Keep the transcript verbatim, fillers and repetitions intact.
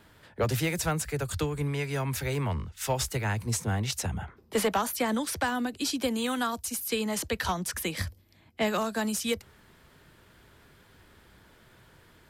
Radio vierundzwanzig-Redaktorin Miriam Freimann fasst das Ereignis noch einmal zusammen. Der Sebastian Nussbaumer ist in der Neonazi-Szene ein bekanntes Gesicht. Er organisiert